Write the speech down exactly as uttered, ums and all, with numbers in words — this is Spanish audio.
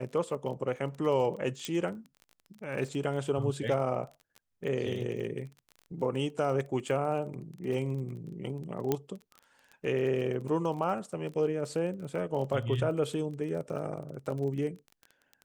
talentosos, como por ejemplo Ed Sheeran. Ed Sheeran es una okay. música eh, sí. bonita de escuchar, bien, bien a gusto. Eh, Bruno Mars también podría ser, o sea, como para bien. escucharlo así un día está, está muy bien.